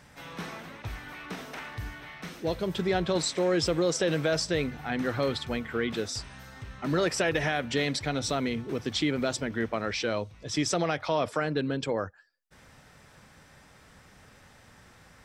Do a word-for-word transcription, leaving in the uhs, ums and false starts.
Welcome to the Untold Stories of Real Estate Investing. I'm your host, Wayne Courageous. I'm really excited to have James Kanasami with Achieve Investment Group on our show, as he's someone I call a friend and mentor.